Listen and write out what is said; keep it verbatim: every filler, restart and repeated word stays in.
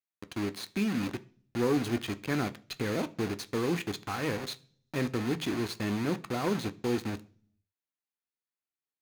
to its speed, roads which it cannot tear up with its ferocious tires, and from which it will send no clouds of poisonous